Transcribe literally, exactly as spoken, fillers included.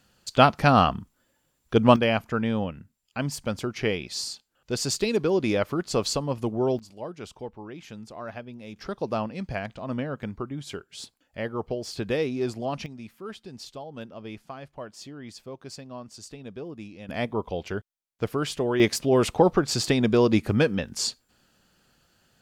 dot com. Good Monday afternoon. I'm Spencer Chase. The sustainability efforts of some of the world's largest corporations are having a trickle-down impact on American producers. AgriPulse today is launching the first installment of a five-part series focusing on sustainability in agriculture. The first story explores corporate sustainability commitments.